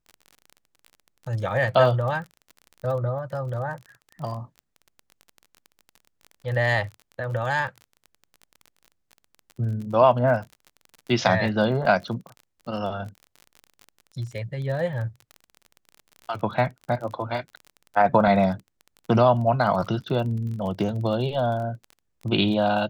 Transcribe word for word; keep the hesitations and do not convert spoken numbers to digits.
Anh giỏi rồi, tới ông Ờ. đó. Tới ông đó, tới ông đó. Ờ. Nhanh nè, tới ông đó đó. Ừ, đố ông nhá. Di sản thế Ok, giới ở Trung ờ, chia sẻ thế giới hả? ở cô khác, khác ở cô khác. À cô này nè. Từ đó ông món nào ở Tứ Xuyên nổi tiếng với ờ, vị ờ,